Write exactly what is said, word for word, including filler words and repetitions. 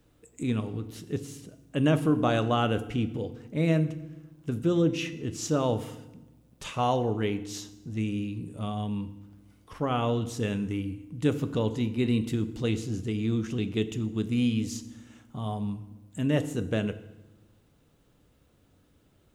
you know, it's, it's an effort by a lot of people. And the village itself tolerates the um, crowds and the difficulty getting to places they usually get to with ease. Um, and that's the benefit.